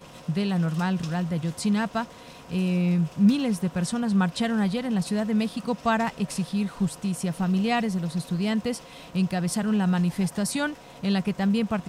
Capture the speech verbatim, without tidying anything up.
de la Normal Rural de Ayotzinapa. Eh, miles de personas marcharon ayer en la Ciudad de México para exigir justicia. Familiares de los estudiantes encabezaron la manifestación en la que también participaron